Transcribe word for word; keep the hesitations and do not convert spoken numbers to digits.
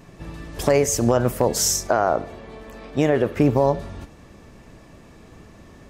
place, a wonderful uh, unit of people.